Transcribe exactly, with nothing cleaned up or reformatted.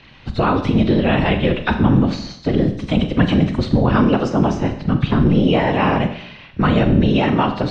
Så allting är dyrare, herregud. Att man måste lite tänka att man kan inte gå småhandla på samma sätt. Man planerar, man gör mer mat av